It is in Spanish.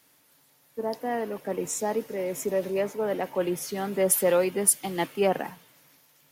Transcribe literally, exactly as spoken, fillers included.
Trata de localizar y predecir el riesgo de la colisión de asteroides en la Tierra.